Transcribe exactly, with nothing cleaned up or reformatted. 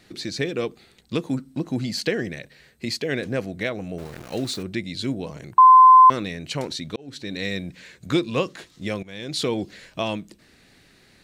His head up. Look who look who he's staring at. He's staring at Neville Gallimore and Osa Odighizuwa and and Chauncey Golston. And good luck, young man. So um,